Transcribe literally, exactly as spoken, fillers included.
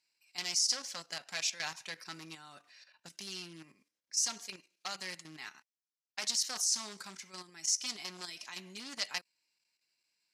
And I still felt that pressure after coming out of being something other than that. I just felt so uncomfortable in my skin, and like I knew that I